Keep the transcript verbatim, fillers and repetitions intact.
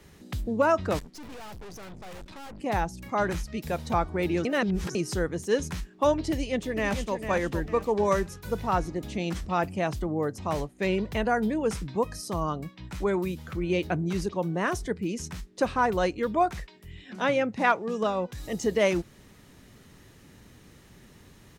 Welcome to the Authors on Fire podcast, part of Speak Up Talk Radio and M C Services, home to the International, International Firebird Book Awards, the Positive Change Podcast Awards Hall of Fame, and our newest book song, where we create a musical masterpiece to highlight your book. I am Pat Rouleau, and today